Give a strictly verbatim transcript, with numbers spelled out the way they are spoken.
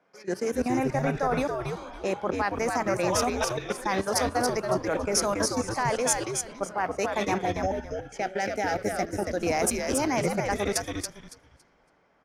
en el territorio, eh, por parte de San Lorenzo están los órganos de control que son los fiscales, por parte de Cañamomo se ha planteado que están las autoridades indígenas, en este caso los